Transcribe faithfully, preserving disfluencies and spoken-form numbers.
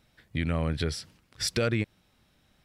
you know, and just study